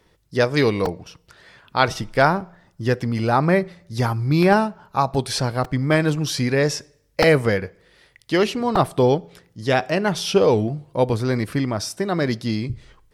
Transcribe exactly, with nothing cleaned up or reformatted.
Για δύο λόγους. Αρχικά, γιατί μιλάμε για μία από τις αγαπημένες μου σειρές ever. Και όχι μόνο αυτό, για ένα show, όπως λένε οι φίλοι μας στην Αμερική,